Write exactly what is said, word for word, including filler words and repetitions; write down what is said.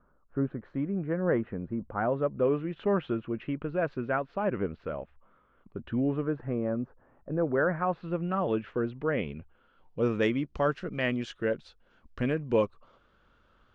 Through succeeding generations, he piles up those resources which he possesses outside of himself, the tools of his hands, and the warehouses of knowledge for his brain, whether they be parchment manuscripts, printed book,